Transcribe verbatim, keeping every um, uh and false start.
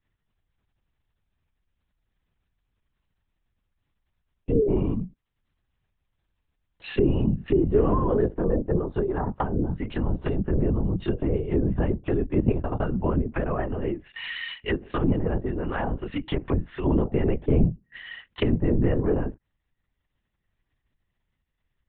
Sí, sí, sí, yo honestamente no soy gran fan, así que no estoy entendiendo mucho de el hype que le tienen a Bad Bunny, pero bueno, es, es- son generaciones nuevas, así que pues uno tiene que, que entender, ¿verdad?